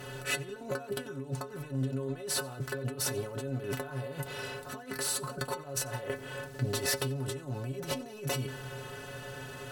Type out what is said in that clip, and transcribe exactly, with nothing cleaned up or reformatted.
श्रीलंका के लोकल व्यंजनों में स्वाद का जो संयोजन मिलता है वह एक सुखद खुलासा है जिसकी मुझे उम्मीद ही नहीं थी।